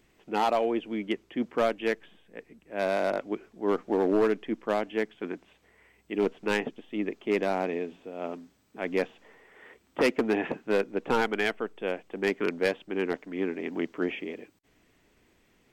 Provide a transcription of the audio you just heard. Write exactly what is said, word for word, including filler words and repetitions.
It's not always we get two projects. Uh, we're we're awarded two projects, and it's you know it's nice to see that K D O T is um, I guess taking the, the, the time and effort to to make an investment in our community, and we appreciate it.